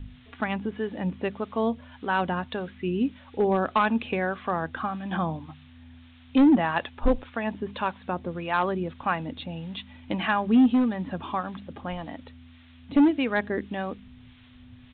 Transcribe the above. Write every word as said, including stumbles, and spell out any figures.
Francis's encyclical Laudato Si, or On Care for Our Common Home. In that, Pope Francis talks about the reality of climate change and how we humans have harmed the planet. Timothy Reckert notes,